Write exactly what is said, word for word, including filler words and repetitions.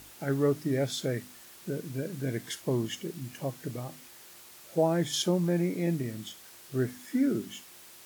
I wrote the essay that, that, that exposed it and talked about why so many Indians refused